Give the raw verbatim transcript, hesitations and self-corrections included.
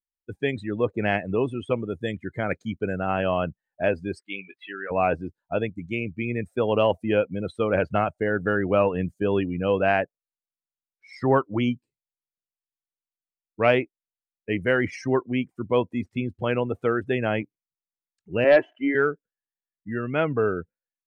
the things you're looking at, and those are some of the things you're kind of keeping an eye on as this game materializes. I think the game being in Philadelphia, Minnesota has not fared very well in Philly. We know that. Short week, right? A very short week for both these teams playing on the Thursday night. Last year, you remember,